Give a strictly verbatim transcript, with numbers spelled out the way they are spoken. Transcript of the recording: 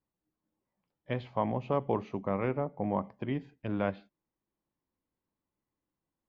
Es famosa por su carrera como actriz en la estadounidense Broadway.